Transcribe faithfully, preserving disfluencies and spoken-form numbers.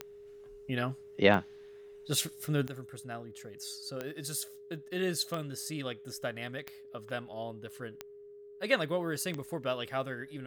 You know? Yeah. Just from their different personality traits. So it's just, it, it is fun to see like this dynamic of them all in different, again, like what we were saying before about like how they're even